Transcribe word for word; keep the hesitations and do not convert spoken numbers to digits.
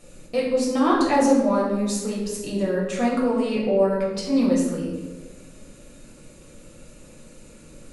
It was not as of one who sleeps either tranquilly or continuously,